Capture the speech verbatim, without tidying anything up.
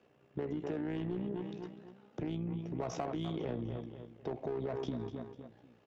Mediterranean Penne Wasabi and Takoyaki